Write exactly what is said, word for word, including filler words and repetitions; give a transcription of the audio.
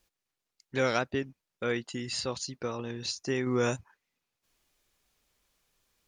Le rapide a été sorti par le Steaua.